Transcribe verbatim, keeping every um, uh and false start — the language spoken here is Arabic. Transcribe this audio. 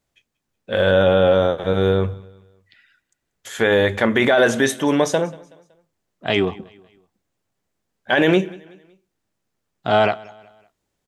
آه، في كان بيجي على سبيس تون مثلا. ايوه. انمي. آه لا.